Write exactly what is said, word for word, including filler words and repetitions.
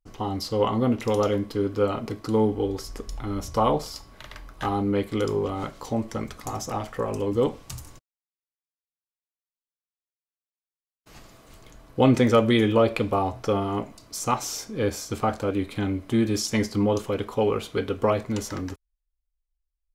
plan. So I'm going to throw that into the, the global st uh, styles and make a little uh, content class after our logo. One of the things I really like about uh, Sass is the fact that you can do these things to modify the colors with the brightness and the